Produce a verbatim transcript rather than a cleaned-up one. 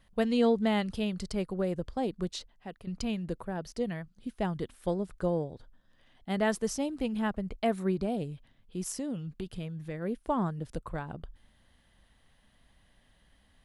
When the old man came to take away the plate which had contained the crab's dinner, he found it full of gold. And as the same thing happened every day, he soon became very fond of the crab.